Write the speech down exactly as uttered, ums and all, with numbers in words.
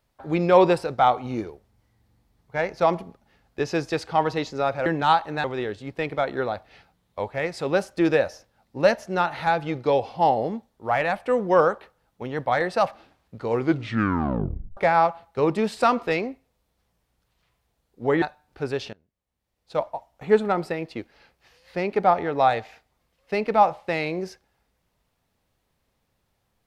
We know this about you. Okay? So I'm, this is just conversations I've had. You're not in that over the years. You think about your life. Okay? So let's do this. Let's not have you go home right after work when you're by yourself. Go to the gym. Work out. Go do something where you're in that position. So here's what I'm saying to you. Think about your life. Think about things